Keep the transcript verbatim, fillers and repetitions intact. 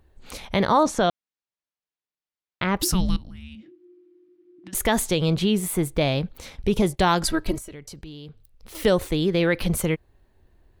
And also, absolutely disgusting in Jesus' day because dogs were considered to be filthy. They were considered